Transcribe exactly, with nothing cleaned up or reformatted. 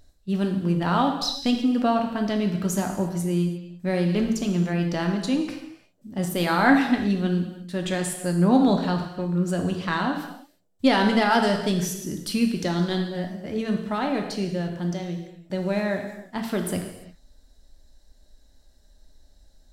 even without thinking about a pandemic, because they're obviously very limiting and very damaging, as they are, even to address the normal health problems that we have. Yeah, I mean, there are other things to, to be done. And uh, even prior to the pandemic, there were efforts like